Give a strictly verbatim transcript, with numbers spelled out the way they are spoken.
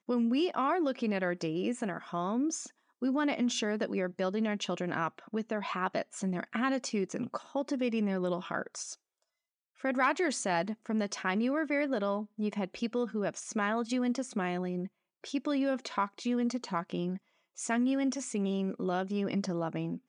When we are looking at our days and our homes, we want to ensure that we are building our children up with their habits and their attitudes and cultivating their little hearts. Fred Rogers said, "From the time you were very little, you've had people who have smiled you into smiling, people you have talked you into talking, sung you into singing, loved you into loving.